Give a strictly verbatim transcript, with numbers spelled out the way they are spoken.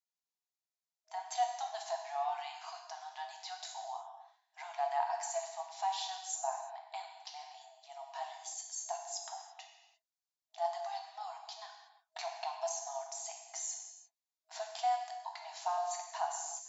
Den trettonde februari sjuttonhundranittiotvå rullade Axel von Fersens vagn äntligen in genom Paris stadsport. Det hade börjat mörkna, klockan var snart sex. Förklädd och med falskt pass